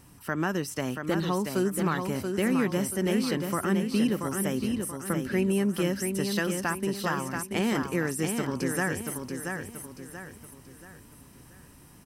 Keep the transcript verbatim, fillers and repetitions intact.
For Mother's Day, For then Mother's Whole Day, Foods then Market. Whole Foods They're your destination, your destination for unbeatable for savings. Unbeatable From premium From gifts premium to show-stopping flowers and irresistible desserts.